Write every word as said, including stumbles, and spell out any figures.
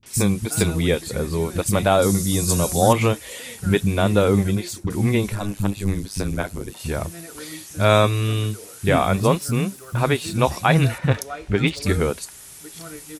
Ein bisschen weird, also dass man da irgendwie in so einer Branche miteinander irgendwie nicht so gut umgehen kann, fand ich irgendwie ein bisschen merkwürdig, ja. Ähm, ja, ansonsten habe ich noch einen Bericht gehört.